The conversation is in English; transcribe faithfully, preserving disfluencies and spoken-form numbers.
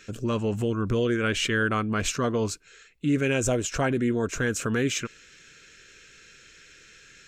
the level of vulnerability that I shared on my struggles, even as I was trying to be more transformational.